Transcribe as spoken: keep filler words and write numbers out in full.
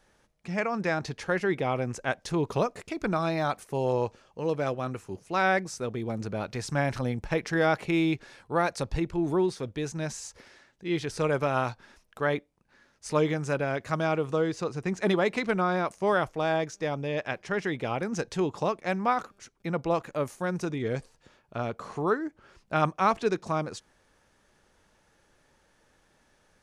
Head on down to Treasury Gardens at two o'clock. Keep an eye out for all of our wonderful flags. There'll be ones about dismantling patriarchy, rights of people, rules for business. The usual sort of uh, great slogans that uh, come out of those sorts of things. Anyway, keep an eye out for our flags down there at Treasury Gardens at two o'clock and mark in a block of Friends of the Earth uh, crew um, after the climate